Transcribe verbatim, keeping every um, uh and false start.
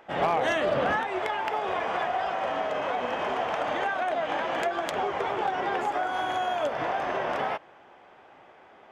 All right. Hey, hey, you gotta go like that. Get out there, man.